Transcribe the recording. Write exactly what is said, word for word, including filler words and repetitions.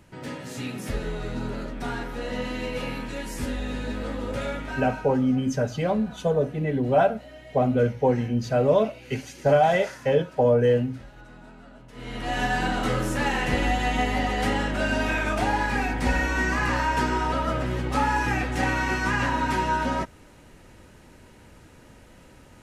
La polinización solo tiene lugar cuando el polinizador extrae el polen.